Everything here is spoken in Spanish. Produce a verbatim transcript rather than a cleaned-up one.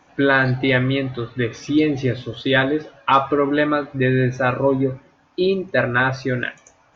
planteamientos de ciencias sociales a problemas de desarrollo internacional.